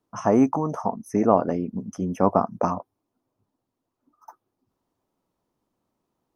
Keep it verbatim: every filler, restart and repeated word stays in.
喺觀塘紫羅里唔見左個銀包